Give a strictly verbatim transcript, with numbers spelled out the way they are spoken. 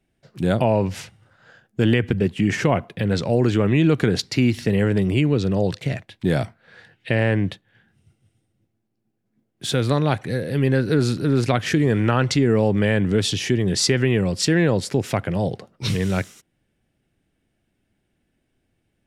yeah. of the leopard that you shot, and as old as you are. I mean, you look at his teeth and everything, he was an old cat. Yeah. And so it's not like, I mean, it was, it was like shooting a ninety-year-old man versus shooting a seven-year-old. Seven-year-old's still fucking old. I mean, like,